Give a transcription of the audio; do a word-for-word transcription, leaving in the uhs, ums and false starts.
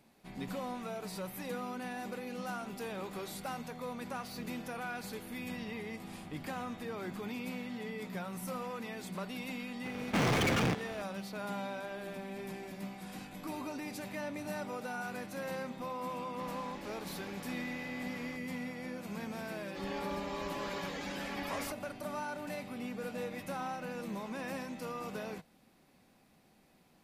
Di conversazione brillante o costante come i tassi di interesse, i figli, i campi o i conigli, canzoni e sbadigli, alle sei. Google dice che mi devo dare tempo per sentirmi meglio. Forse per trovare un equilibrio ed evitare il momento del